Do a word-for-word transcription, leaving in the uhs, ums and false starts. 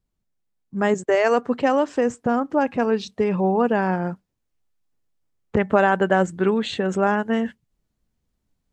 Mas dela, porque ela fez tanto aquela de terror, a temporada das bruxas lá, né?